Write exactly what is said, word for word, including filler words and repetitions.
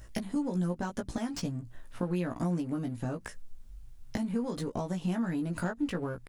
And who will know about the planting, for we are only women folk? And who will do all the hammering and carpenter work?